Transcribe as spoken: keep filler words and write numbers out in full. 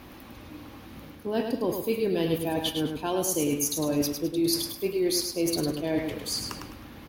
Collectible figure manufacturer Palisades Toys produced figures based on the characters.